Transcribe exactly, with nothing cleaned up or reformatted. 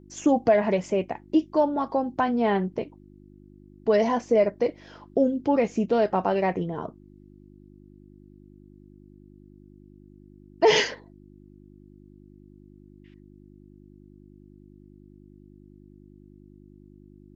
súper receta. Y como acompañante, puedes hacerte un purecito de papa gratinado.